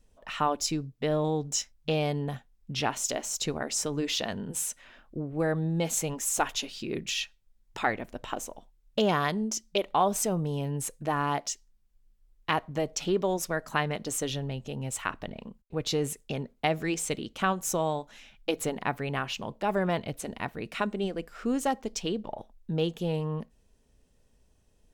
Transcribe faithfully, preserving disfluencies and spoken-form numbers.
how to build in justice to our solutions, we're missing such a huge part of the puzzle. And it also means that at the tables where climate decision-making is happening, which is in every city council, it's in every national government, it's in every company, like who's at the table making